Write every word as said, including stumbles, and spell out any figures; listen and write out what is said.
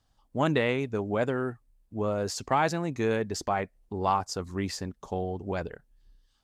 One day, the weather was surprisingly good despite lots of recent cold weather.